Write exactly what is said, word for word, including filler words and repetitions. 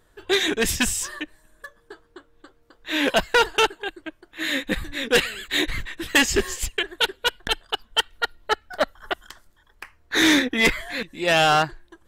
This is... This is... yeah. Yeah.